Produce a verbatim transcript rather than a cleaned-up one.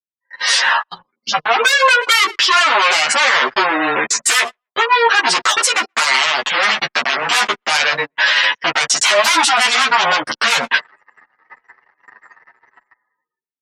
오백만대 피아노 올라와서 그 진짜 뽕하고 이제 터지겠다, 개화하겠다, 만개하겠다라는 그 마치 장전 준비를 하고 있는 듯한